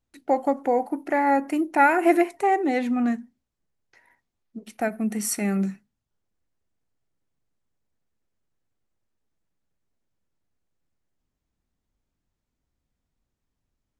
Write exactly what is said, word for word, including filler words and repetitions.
pouco a pouco para tentar reverter mesmo, né? O que está acontecendo.